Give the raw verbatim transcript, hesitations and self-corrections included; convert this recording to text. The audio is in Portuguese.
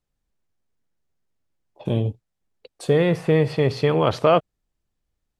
Sim. Sim, sim, sim, sim, lá está.